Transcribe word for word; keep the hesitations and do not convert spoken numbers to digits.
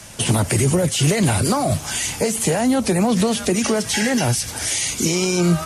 Es una película chilena, no. Este año tenemos dos películas chilenas y